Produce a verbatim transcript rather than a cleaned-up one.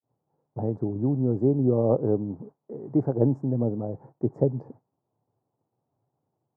weil so Junior, Senior ähm, Differenzen, nennen wir sie mal dezent